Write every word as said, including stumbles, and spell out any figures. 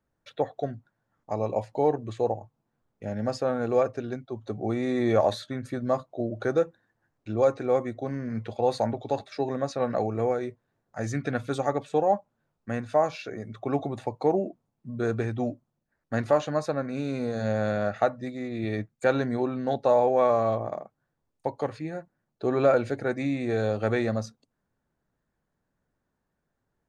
تحكم على الأفكار بسرعة. يعني مثلا الوقت اللي انتوا بتبقوا ايه عاصرين فيه دماغكم وكده، الوقت اللي هو بيكون انتوا خلاص عندكم ضغط شغل مثلا، او اللي هو ايه عايزين تنفذوا حاجة بسرعة، ما ينفعش انتوا كلكم بتفكروا ب- بهدوء. ما ينفعش مثلا ايه آه، حد يجي يتكلم يقول نقطة هو فكر فيها، تقول له لا الفكرة دي آه، غبية مثلا.